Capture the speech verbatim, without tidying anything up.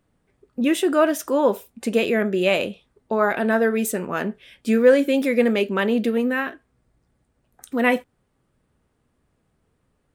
You should go to school to get your M B A. Or another recent one, do you really think you're going to make money doing that? When I